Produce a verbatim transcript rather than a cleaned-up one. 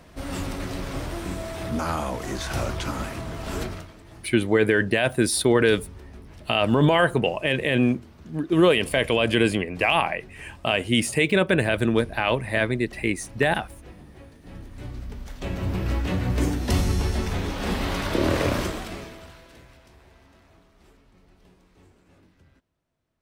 Now is her time. Where their death is sort of um, remarkable, and and really, in fact, Elijah doesn't even die. Uh, he's taken up in heaven without having to taste death.